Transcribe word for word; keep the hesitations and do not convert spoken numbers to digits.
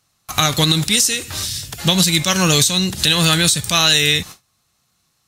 a cuando empiece, vamos a equiparnos lo que son. Tenemos de amigos espada de